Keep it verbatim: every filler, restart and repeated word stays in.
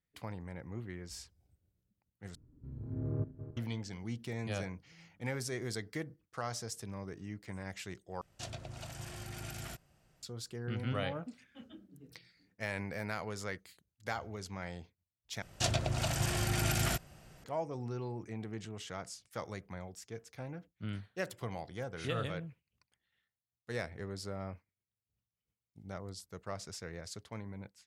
twenty minute movie is it was evenings and weekends, yeah. and and it was it was a good process to know that you can actually or so scary mm-hmm. anymore. Right. And and that was like that was my challenge. All the little individual shots felt like my old skits, kind of. Mm. You have to put them all together, yeah, but yeah. but yeah, it was. Uh, that was the process there. Yeah, so twenty minutes.